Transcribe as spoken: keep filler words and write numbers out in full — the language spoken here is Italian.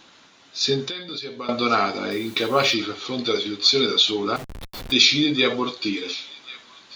Sentendosi abbandonata e incapace di far fronte alla situazione da sola, decide di abortire.